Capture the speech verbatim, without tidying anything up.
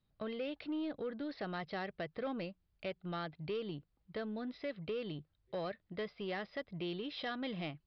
उल्लेखनीय उर्दू समाचार पत्रों में एतमाद डेली, द मुंसिफ डेली और द सियासत डेली शामिल हैं।